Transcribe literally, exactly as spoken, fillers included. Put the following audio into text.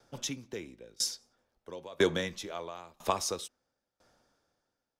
inteiras. Provavelmente Alá faça